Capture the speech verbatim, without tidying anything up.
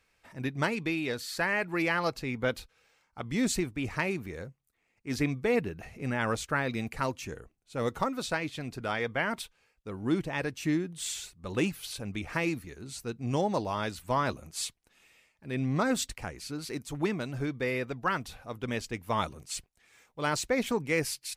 And it may be a sad reality, but abusive behaviour is embedded in our Australian culture. So a conversation today about the root attitudes, beliefs and behaviours that normalise violence. And in most cases, it's women who bear the brunt of domestic violence. Well, our special guests